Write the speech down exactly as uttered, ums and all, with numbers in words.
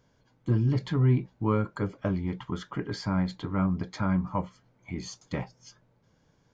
The literary work of Eliot was criticized around the time of his death.